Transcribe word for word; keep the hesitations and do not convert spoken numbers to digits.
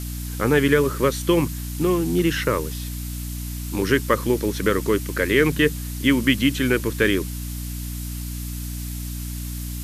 Она виляла хвостом, но не решалась. Мужик похлопал себя рукой по коленке и убедительно повторил: